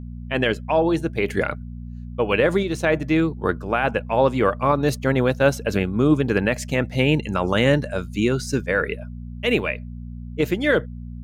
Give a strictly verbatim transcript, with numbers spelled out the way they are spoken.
And there's always the Patreon. But whatever you decide to do, we're glad that all of you are on this journey with us as we move into the next campaign in the land of Vio Severia. Anyway, if in your